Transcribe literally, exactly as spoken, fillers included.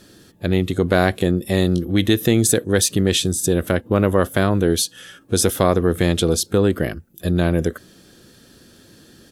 and I need to go back and, and we did things that rescue missions did. In fact, one of our founders was the father of evangelist Billy Graham, and none of the